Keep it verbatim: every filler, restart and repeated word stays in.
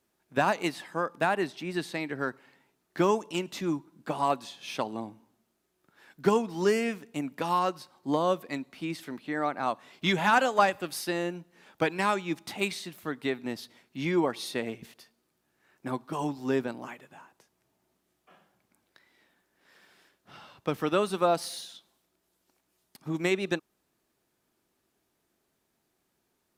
That is her, that is Jesus saying to her, go into God's shalom. Go live in God's love and peace from here on out. You had a life of sin, but now you've tasted forgiveness. You are saved. Now go live in light of that. But for those of us who've maybe been